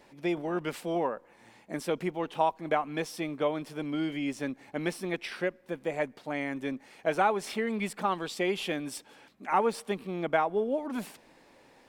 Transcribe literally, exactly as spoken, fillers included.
they were before. And so people were talking about missing going to the movies and, and missing a trip that they had planned. And as I was hearing these conversations, I was thinking about, well, what were the th-